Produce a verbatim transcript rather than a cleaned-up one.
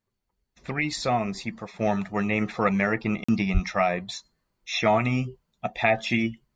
Three songs he performed were named for American Indian tribes: Shawnee, Apache,